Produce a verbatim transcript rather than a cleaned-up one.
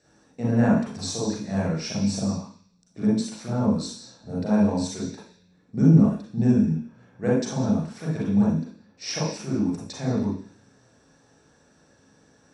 In an ant with the salty air of Shamsar, glimpsed flowers on a diagonal street. Moonlight, noon, red twilight flickered and went, shot through with the terrible